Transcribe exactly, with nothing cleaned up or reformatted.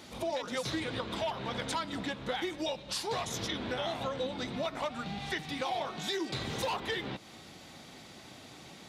And he'll be in your car by the time you get back. He won't trust you now. For only one hundred fifty dollars, you fucking...